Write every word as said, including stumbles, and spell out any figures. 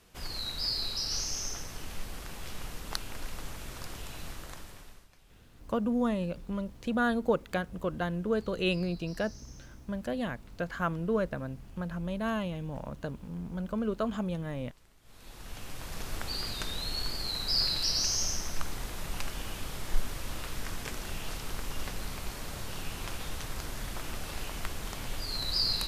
ก็ด้วยมันที่บ้านก็กดกันกดดันด้วยตัวเองจริงๆก็มันก็อยากจะทำด้วยแต่มันมันทำไม่ได้ไงหมอแต่มันก็ไม่รู้ต้องทำยังไงอ่ะ